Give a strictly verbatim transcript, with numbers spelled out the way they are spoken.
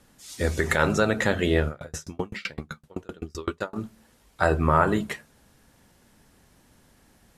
Er begann seine Karriere als Mundschenk unter dem Sultan al-Malik.